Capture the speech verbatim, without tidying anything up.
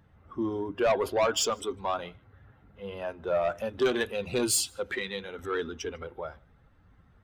who dealt with large sums of money and, uh, and did it, in his opinion, in a very legitimate way.